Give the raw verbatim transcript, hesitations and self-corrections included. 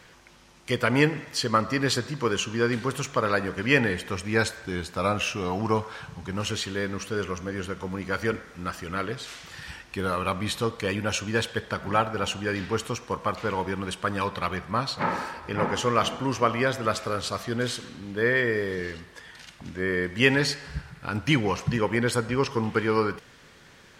que también se mantiene ese tipo de subida de impuestos para el año que viene. Estos días estarán seguro, aunque no sé si leen ustedes los medios de comunicación nacionales, que habrán visto que hay una subida espectacular de la subida de impuestos por parte del Gobierno de España otra vez más, en lo que son las plusvalías de las transacciones de, de bienes antiguos, digo bienes antiguos con un periodo de